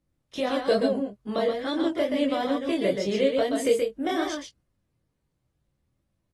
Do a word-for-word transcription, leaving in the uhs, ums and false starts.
क्या कहूँ, मलखामा करने वालों के लचीलेपन से मैं